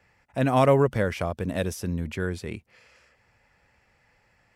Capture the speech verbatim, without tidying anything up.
an auto repair shop in Edison, New Jersey.